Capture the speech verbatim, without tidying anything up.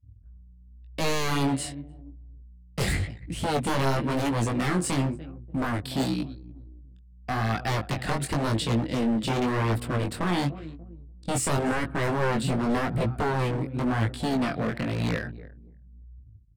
And he did a, when he was announcing Marquee uh, at the Cubs convention in January of twenty twenty, he said, "Mark my words, you will not be booing the Marquee network in a year."